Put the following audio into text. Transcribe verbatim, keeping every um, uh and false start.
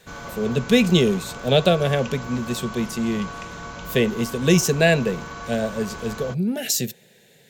And the big news, and I don't know how big this will be to you, Finn, is that Lisa Nandy uh, has, has got a massive